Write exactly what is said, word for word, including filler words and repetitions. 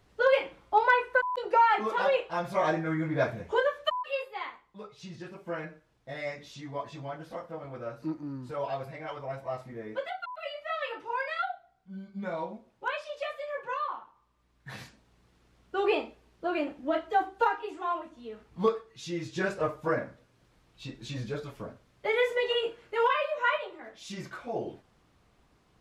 Logan! Oh my fucking god! Look, Tell I, me! I'm sorry, I didn't know you were gonna be back today. Who the fuck is that? Look, she's just a friend, and she wa she wanted to start filming with us. Mm-mm. So I was hanging out with her the last, last few days. What the fuck are you filming? A porno? N no. Why is she just in her bra? Logan! Logan, what the fuck is wrong with you? Look, she's just a friend. She, she's just a friend. That doesn't make any... Then why are you hiding her? She's cold.